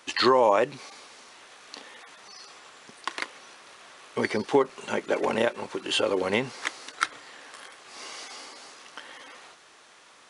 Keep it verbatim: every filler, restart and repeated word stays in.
dried, we can put, take that one out and I'll put this other one in.